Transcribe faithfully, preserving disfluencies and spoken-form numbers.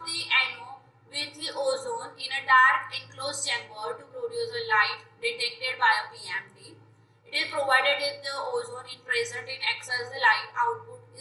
the anode with the ozone in a dark enclosed chamber to produce a light detected by a P M T. It is provided if the ozone is present in excess, the light output